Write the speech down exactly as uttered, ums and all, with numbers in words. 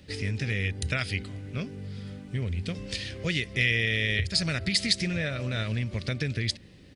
accidente de tráfico, ¿no? Muy bonito. Oye, eh, esta semana Piscis tiene una, una, una importante entrevista